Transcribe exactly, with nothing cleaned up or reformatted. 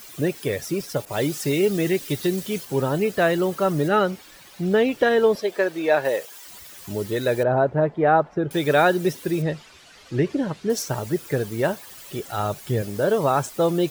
ने कैसी सफाई से मेरे किचन की पुरानी टाइलों का मिलान नई टाइलों से कर दिया है। मुझे लग रहा था कि आप सिर्फ एक राज मिस्त्री हैं, लेकिन आपने साबित कर दिया कि आपके अंदर वास्तव में